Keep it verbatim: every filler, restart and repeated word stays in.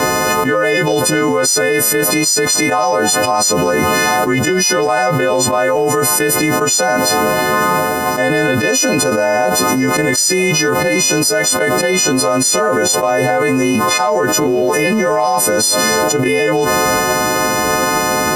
You're able to save fifty, sixty dollars possibly. Reduce your lab bills by over fifty percent. And in addition to that, you can exceed your patient's expectations on service by having the power tool in your office to be able